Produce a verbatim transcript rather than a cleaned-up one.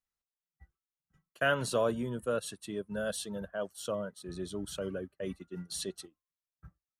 Kansai University of Nursing and Health Sciences is also located in the city.